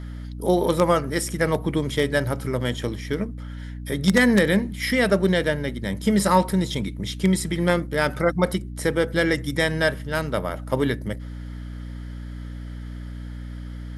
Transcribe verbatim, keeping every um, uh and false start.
O, o zaman eskiden okuduğum şeyden hatırlamaya çalışıyorum. E, gidenlerin şu ya da bu nedenle giden. Kimisi altın için gitmiş. Kimisi bilmem yani pragmatik sebeplerle gidenler falan da var. Kabul etmek